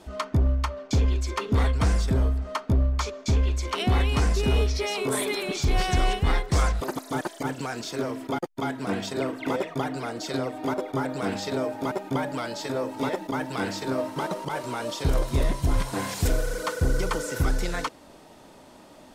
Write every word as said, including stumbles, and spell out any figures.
Take it to the bad man she love. Take it to the bad man she love. Bad man she love. Bad man she love. Bad man she love. Bad man she love. Bad man she love. Bad man she love. Bad man she love. Yeah. Your pussy fat inna.